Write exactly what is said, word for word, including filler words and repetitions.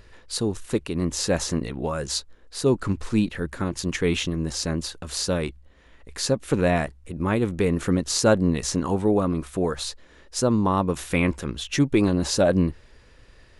So thick and incessant it was, so complete her concentration in the sense of sight. Except for that, it might have been, from its suddenness and overwhelming force, some mob of phantoms trooping on a sudden,